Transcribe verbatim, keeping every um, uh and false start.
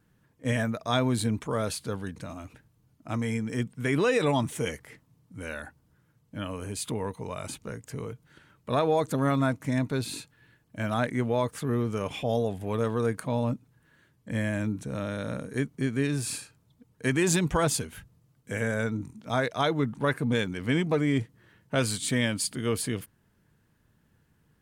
and I was impressed every time. I mean, it, they lay it on thick there, you know, the historical aspect to it. But I walked around that campus, and I you walk through the hall of whatever they call it, and uh, it it is it is impressive. And I I would recommend, if anybody has a chance to go see a